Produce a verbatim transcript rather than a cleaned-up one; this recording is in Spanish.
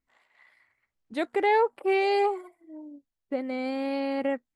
Yo creo que tener